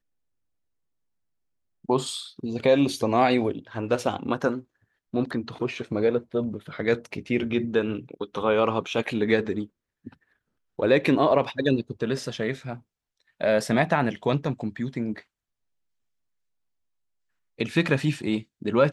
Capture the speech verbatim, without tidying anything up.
بص، الذكاء الاصطناعي والهندسة عامة ممكن تخش في مجال الطب في حاجات كتير جدا وتغيرها بشكل جذري. ولكن أقرب حاجة أنا كنت لسه شايفها، آه، سمعت عن الكوانتم كومبيوتينج. الفكرة فيه في إيه دلوقتي؟